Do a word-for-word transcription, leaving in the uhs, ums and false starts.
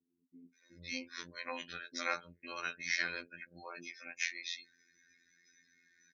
Di cui inoltre traduttore di celebri poeti francesi.